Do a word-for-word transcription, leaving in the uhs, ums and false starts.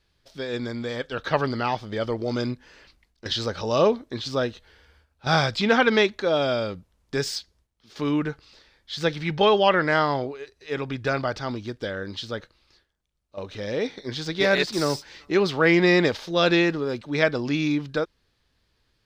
and then they, they're covering the mouth of the other woman. And she's like, hello? And she's like, ah, do you know how to make uh, this food? She's like, if you boil water now, it'll be done by the time we get there. And she's like, okay. And she's like, yeah, yeah just, you know, it was raining, it flooded, like we had to leave.